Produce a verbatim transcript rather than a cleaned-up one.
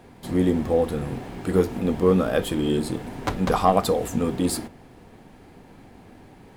It's really important because the burner actually is in the heart of you know this